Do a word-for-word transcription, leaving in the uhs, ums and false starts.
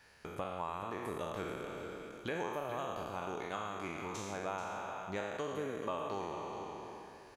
Văn hóa lễ hội ẩm thực. Lễ hội văn hóa ẩm thực Hà Nội năm hai nghìn không trăm hai mươi ba nhằm tôn vinh bảo tồn